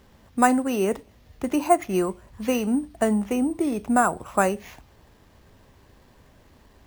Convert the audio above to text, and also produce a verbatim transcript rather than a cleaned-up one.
Mae'n wir, dydy heddiw ddim yn ddim byd mawr chwaith.